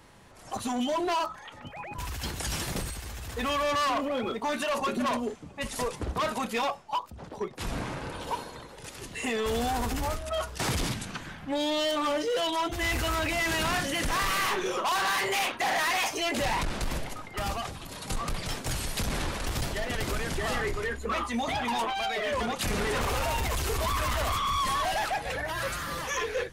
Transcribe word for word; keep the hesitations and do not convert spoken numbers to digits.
박수 못 먹나? 이리 오라 오라 거기 들어 거기 들어 너한테 거기 들어? 어? 거기 에오もう足を持ってこのゲームマジでさお前ネットであれしてんだやばやれやれこれやれやれこれやれベッチもう一人もうベッチもう一人